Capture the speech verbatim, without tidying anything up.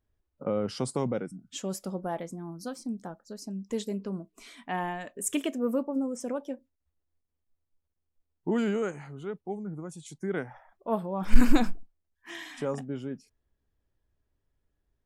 шостого березня. шостого березня. О, зовсім так, зовсім тиждень тому. Е, скільки тобі виповнилося років? Ой-ой-ой, вже повних двадцять чотири. Ого. Час біжить.